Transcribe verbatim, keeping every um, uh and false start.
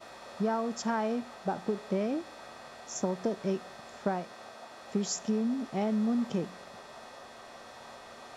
Yao Cai Bak Kut Teh, salted egg fried fish skin and mooncake.